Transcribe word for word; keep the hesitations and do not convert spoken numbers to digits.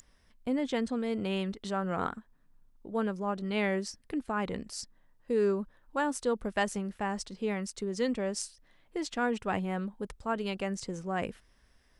in a gentleman named Jeanrot, one of Laudonniere's confidants, who, while still professing fast adherence to his interests, is charged by him with plotting against his life.